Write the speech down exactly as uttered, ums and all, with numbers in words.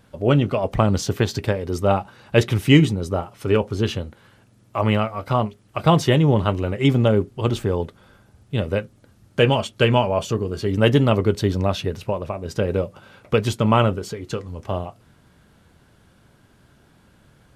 But when you've got a plan as sophisticated as that, as confusing as that for the opposition, I mean, I, I can't, I can't see anyone handling it. Even though Huddersfield, you know, that they, they might, they might well struggle this season. They didn't have a good season last year, despite the fact they stayed up. But just the manner that City took them apart.